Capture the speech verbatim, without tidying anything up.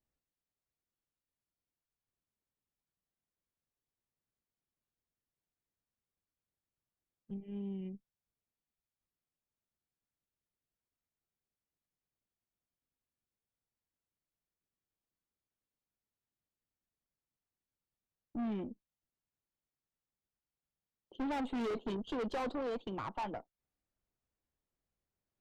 嗯，嗯，听上去也挺，这个交通也挺麻烦的。